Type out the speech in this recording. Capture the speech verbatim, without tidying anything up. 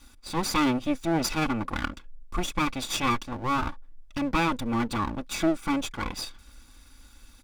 So saying, he threw his head on the ground, pushed back his chair to the wall, and bowed to Mordaunt with true French grace.